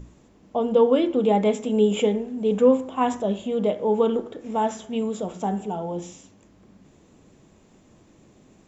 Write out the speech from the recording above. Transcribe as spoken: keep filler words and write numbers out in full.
on the way to their destination they drove past a hill that overlooked vast fields of sunflowers